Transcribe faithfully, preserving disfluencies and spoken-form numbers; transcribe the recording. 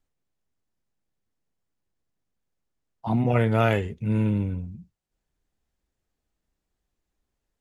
あんまりない。うん。